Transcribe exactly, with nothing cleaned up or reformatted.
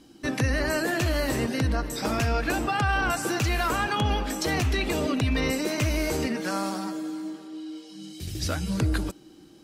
सानू एक